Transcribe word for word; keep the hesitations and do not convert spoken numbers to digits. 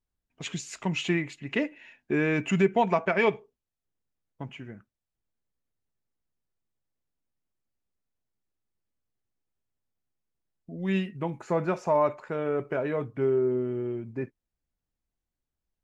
Parce que, c'est- comme je t'ai expliqué, euh, tout dépend de la période quand tu viens. Oui, donc ça veut dire ça va être euh, période de, d'été.